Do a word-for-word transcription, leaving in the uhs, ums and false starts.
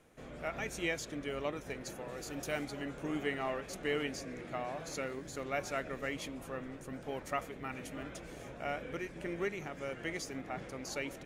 Uh, I T S can do a lot of things for us in terms of improving our experience in the car, so so less aggravation from, from poor traffic management, uh, but it can really have a biggest impact on safety.